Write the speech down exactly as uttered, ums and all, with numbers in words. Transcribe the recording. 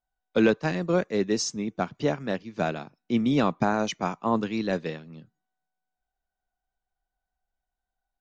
Le timbre est dessiné par Pierre-Marie Vallat et mis en page par André Lavergne.